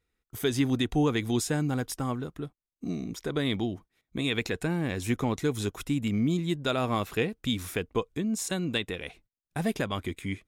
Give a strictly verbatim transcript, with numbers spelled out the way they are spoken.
Vous faisiez vos dépôts avec vos scènes dans la petite enveloppe, là? Hum, c'était bien beau. Mais avec le temps, à ce compte-là vous a coûté des milliers de dollars en frais, puis vous ne faites pas une scène d'intérêt. Avec la banque Q,